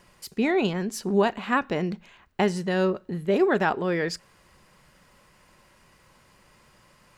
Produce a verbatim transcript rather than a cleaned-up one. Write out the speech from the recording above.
experience what happened as though they were that lawyer's